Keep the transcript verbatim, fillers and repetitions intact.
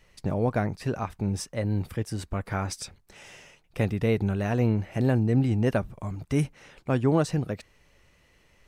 Overgang til aftenens anden fritidspodcast. Kandidaten og lærlingen handler nemlig netop om det, når Jonas Henrik